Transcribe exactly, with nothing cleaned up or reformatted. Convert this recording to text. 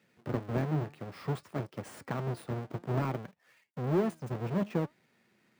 problemy, jakie oszustwa, jakie skamy są popularne. Jest w zależności od